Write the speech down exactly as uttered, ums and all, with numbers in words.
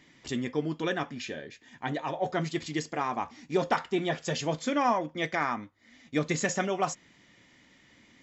Při někomu tohle napíšeš a, a okamžitě přijde zpráva. Jo, tak ty mě chceš odsunout někam. Jo, ty se se mnou vlastně...